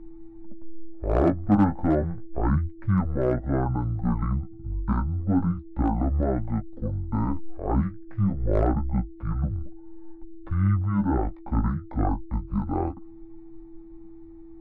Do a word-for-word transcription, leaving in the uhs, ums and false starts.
Abraham ஐக்கிய மாகாணங்களின் டென்வரை தளமாக கொண்ட ஐக்கிய மார்க்கத்திலும் தீவிர அக்கறை காட்டுகிறார்.